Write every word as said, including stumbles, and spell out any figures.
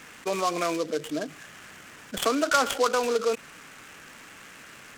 Loan வாங்கினவங்க பிரச்சனை. சொந்த காசு போட்டவங்களுக்கு வந்து